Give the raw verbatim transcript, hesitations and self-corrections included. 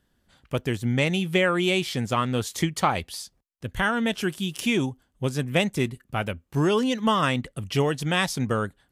But there's many variations on those two types. The parametric E Q was invented by the brilliant mind of George Massenburg